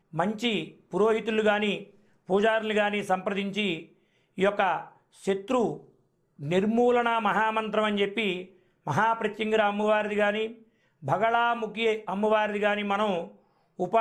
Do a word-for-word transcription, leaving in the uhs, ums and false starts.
మంచి పురోహితులు కానీ పూజారులు కానీ సంప్రదించి ఈ యొక్క శత్రు నిర్మూలన మహామంత్రం అని చెప్పి మహాప్రత్యంగిర అమ్మవారిది కానీ బగళాముఖి అమ్మవారిది కానీ మనం ఉప